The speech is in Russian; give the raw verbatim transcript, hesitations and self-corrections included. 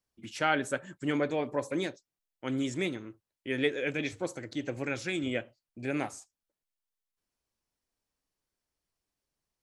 печалится, в нем этого просто нет. Он неизменен. И это лишь просто какие-то выражения для нас.